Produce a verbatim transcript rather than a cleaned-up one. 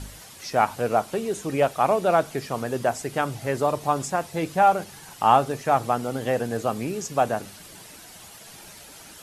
شهر رقه سوریه قرار دارد که شامل دست کم هزار و پانصد پیکر از شهروندان غیر نظامی است و در